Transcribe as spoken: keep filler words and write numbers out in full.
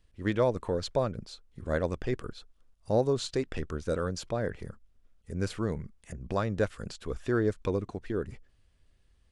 You read all the correspondence. You write all the papers. All those state papers that are inspired here, in this room, in blind deference to a theory of political purity.